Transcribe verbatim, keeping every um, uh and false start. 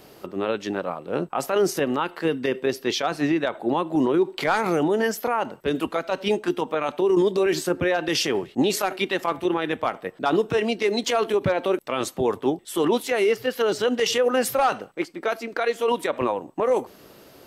adunarea generală, asta ar însemna că de peste șase zile de acum gunoiul chiar rămâne în stradă. Pentru că atâta timp cât operatorul nu dorește să preia deșeuri, nici să achite facturi mai departe, dar nu permitem nici altui operator transportul, soluția este să lăsăm deșeurile în stradă. Explicați-mi care e soluția până la urmă. Mă rog.